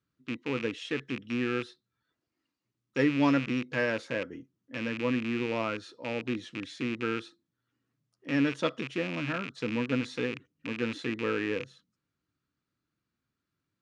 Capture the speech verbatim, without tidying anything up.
before they shifted gears, they want to be pass heavy and they want to utilize all these receivers. And it's up to Jalen Hurts, and we're going to see. We're going to see where he is.